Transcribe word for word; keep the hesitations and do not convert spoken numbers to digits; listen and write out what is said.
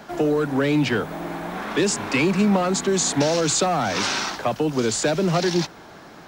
Ford Ranger. This dainty monster's smaller size, coupled with a seven hundred